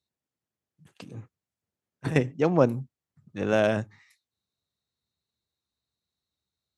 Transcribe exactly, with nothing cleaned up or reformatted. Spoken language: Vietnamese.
Kiểu giống mình, vậy là